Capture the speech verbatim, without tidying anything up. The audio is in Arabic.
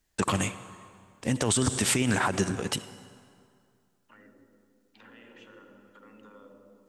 تقنية. انت وصلت فين لحد دلوقتي؟